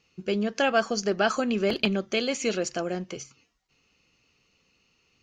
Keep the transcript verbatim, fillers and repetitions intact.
Desempeñó trabajos de bajo nivel en hoteles y restaurantes.